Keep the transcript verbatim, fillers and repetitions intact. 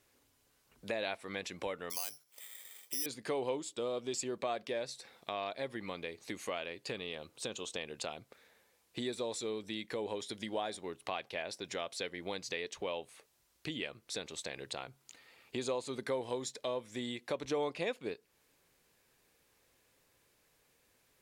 that aforementioned partner of mine. He is the co-host of this here podcast uh, every Monday through Friday, ten a.m. Central Standard Time. He is also the co-host of the Wise Words podcast that drops every Wednesday at twelve p.m. Central Standard Time. He is also the co-host of the Cup of Joe on Campus.